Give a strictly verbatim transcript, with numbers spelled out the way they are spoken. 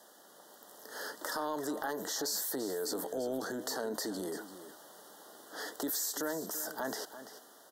Calm the anxious fears of all who turn to you. Give strength and